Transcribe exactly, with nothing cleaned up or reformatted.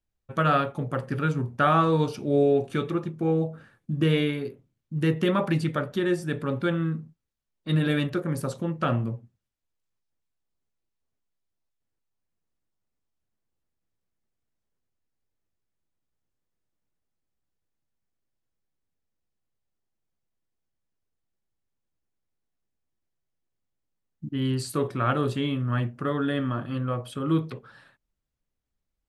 para compartir resultados o qué otro tipo de, de tema principal quieres de pronto en, en el evento que me estás contando? Listo, claro, sí, no hay problema en lo absoluto.